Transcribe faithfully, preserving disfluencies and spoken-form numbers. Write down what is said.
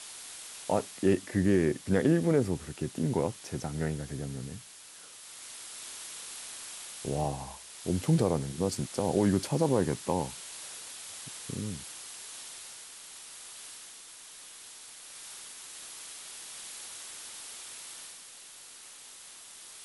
아, 예, 그게 그냥 일본에서 그렇게 뛴 거야? 재작년인가 재작년에? 와, 엄청 잘하는구나, 진짜. 어, 이거 찾아봐야겠다. 음,